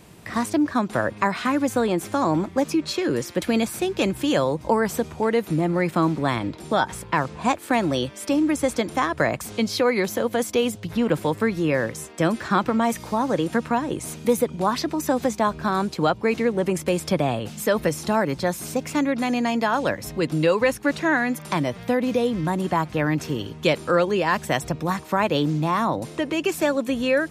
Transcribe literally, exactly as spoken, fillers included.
Custom Comfort, our high-resilience foam, lets you choose between a sink and feel or a supportive memory foam blend. Plus, our pet-friendly, stain-resistant fabrics ensure your sofa stays beautiful for years. Don't compromise quality for price. Visit washable sofas dot com to upgrade your living space today. Sofas start at just six hundred ninety-nine dollars with no-risk returns and a thirty-day money-back guarantee. Get early access to Black Friday now. The biggest sale of the year